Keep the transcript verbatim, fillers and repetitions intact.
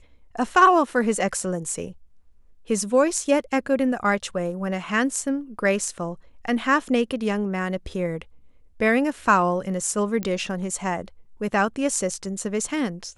"A fowl for His Excellency." His voice yet echoed in the archway when a handsome, graceful, and half-naked young man appeared, bearing a fowl in a silver dish on his head, without the assistance of his hands.